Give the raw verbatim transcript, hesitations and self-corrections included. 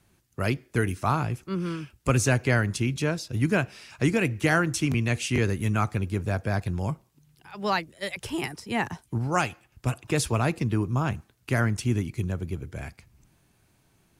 right? thirty-five. Mm-hmm. But is that guaranteed, Jess? Are you gonna are you gonna guarantee me next year that you're not going to give that back and more? Well, I, I can't. Yeah. Right. But guess what I can do with mine? Guarantee that you can never give it back.